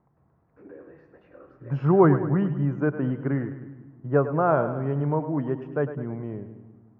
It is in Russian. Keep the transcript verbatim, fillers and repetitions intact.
Джой, выйди из этой игры. Я знаю, но я не могу, я читать не умею.